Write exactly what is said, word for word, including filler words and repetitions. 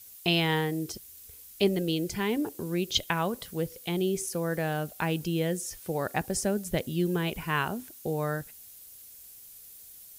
And in the meantime, reach out with any sort of ideas for episodes that you might have, or